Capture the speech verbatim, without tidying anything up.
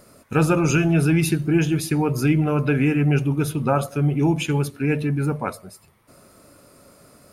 Разоружение зависит прежде всего от взаимного доверия между государствами и общего восприятия безопасности.